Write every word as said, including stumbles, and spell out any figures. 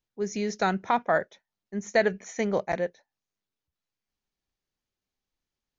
was used on pop art instead of the single edit.